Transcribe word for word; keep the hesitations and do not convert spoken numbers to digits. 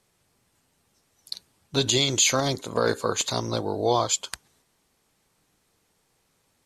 The jeans shrank the very first time they were washed.